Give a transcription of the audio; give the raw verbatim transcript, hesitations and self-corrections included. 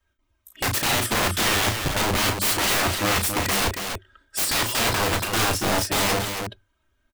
He paid for a beer and went to the athletic, still holding the cards in his hand.